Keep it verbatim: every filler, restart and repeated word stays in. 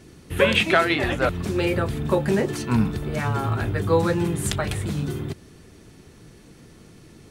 Fish curry is that? Made of coconut. Mm. Yeah, and the Goan spicy